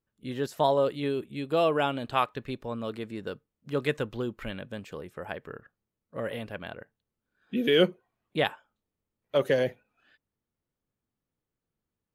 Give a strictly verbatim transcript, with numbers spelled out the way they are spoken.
You just follow, you, you go around and talk to people and they'll give you the, you'll get the blueprint eventually for hyper or antimatter. You do? Yeah. Okay.